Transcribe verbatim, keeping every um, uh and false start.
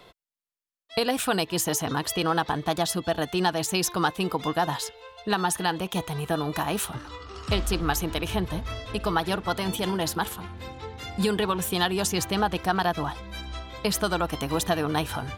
El iPhone X S Max tiene una pantalla Super Retina de seis coma cinco pulgadas, la más grande que ha tenido nunca iPhone. El chip más inteligente y con mayor potencia en un smartphone. Y un revolucionario sistema de cámara dual. Es todo lo que te gusta de un iPhone.